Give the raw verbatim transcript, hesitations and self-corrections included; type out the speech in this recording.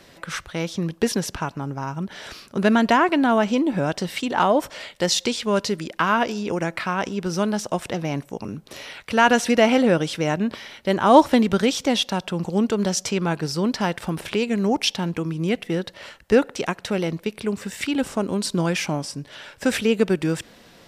Gesprächen mit Businesspartnern waren. Und wenn man da genauer hinhörte, fiel auf, dass Stichworte wie A I oder K I besonders oft erwähnt wurden. Klar, dass wir da hellhörig werden, denn auch wenn die Berichterstattung rund um das Thema Gesundheit vom Pflegenotstand dominiert wird, birgt die aktuelle Entwicklung für viele von uns neue Chancen, für Pflegebedürftige